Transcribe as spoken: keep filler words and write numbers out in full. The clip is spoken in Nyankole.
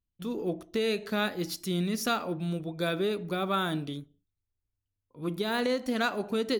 okuteeka ekitiinisa omu bugabe bw'abandi, obu ryareetera okwete